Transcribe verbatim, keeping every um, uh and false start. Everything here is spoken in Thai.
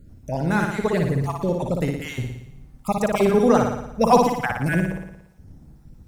ก่อนหน้านี้ก็ยังเห็นทำตัวปกติดีเขาจะไปรู้ล่ะว่าเขาคิดแบบนั้น